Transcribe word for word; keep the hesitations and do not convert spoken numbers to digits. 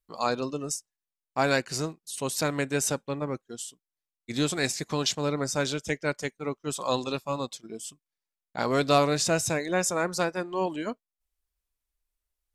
Ayrıldınız. Hala kızın sosyal medya hesaplarına bakıyorsun. Gidiyorsun eski konuşmaları, mesajları tekrar tekrar okuyorsun. Anıları falan hatırlıyorsun. Yani böyle davranışlar sergilersen abi zaten ne oluyor?